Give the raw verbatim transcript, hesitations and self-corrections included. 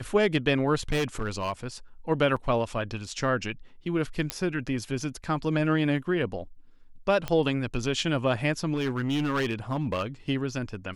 If Wegg had been worse paid for his office, or better qualified to discharge it, he would have considered these visits complimentary and agreeable. But holding the position of a handsomely remunerated humbug, he resented them.